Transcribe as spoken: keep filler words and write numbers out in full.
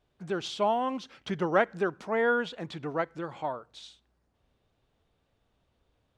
their songs, to direct their prayers, and to direct their hearts.